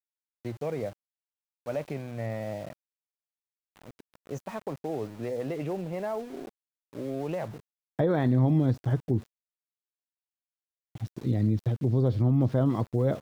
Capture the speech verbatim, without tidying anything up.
فيتوريا، ولكن يستحقوا الفوز، لقيهم هنا و... ولعبوا. ايوه يعني هم يستحقوا يعني يستحقوا الفوز عشان هم فعلا اقوياء